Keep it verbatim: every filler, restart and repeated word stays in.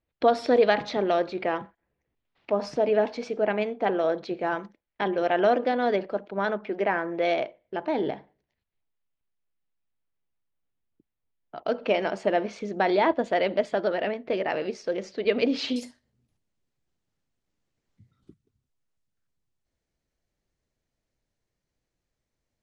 Posso arrivarci a logica. Posso arrivarci sicuramente a logica. Allora, l'organo del corpo umano più grande, la pelle. Ok, no, se l'avessi sbagliata sarebbe stato veramente grave, visto che studio medicina.